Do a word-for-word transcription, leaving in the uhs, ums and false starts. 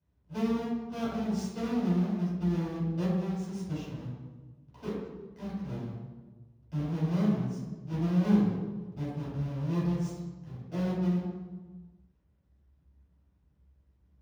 Their understanding of beyond every suspicion, quick, calculating, and their minds were renewed of their more modest and early.